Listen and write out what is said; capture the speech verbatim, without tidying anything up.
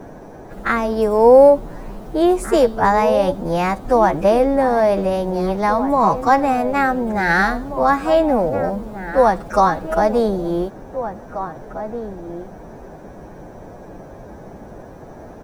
อายุยี่สิบอะไรอย่างเงี้ยตรวจได้เลยอะไรอย่างงี้แล้วหมอก็แนะนำนะว่าให้หนูตรวจก่อนก็ดีตรวจก่อนก็ดี